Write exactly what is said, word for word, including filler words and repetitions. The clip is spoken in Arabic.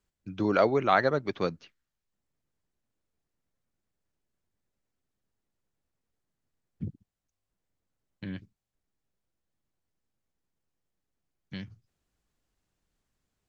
دول اول عجبك بتودي. مم. مم.